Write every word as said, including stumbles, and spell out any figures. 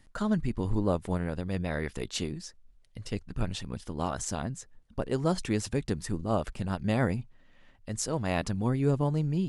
Common people who love one another may marry if they choose, and take the punishment which the law assigns, but illustrious victims who love cannot marry, and so, my Atam or, you have only me.